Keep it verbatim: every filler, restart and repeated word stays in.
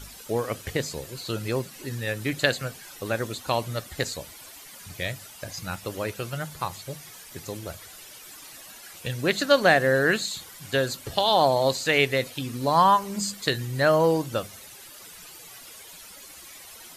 or epistle. So in the old, in the New Testament, a letter was called an epistle. Okay, that's not the wife of an apostle; it's a letter. In which of the letters does Paul say that he longs to know the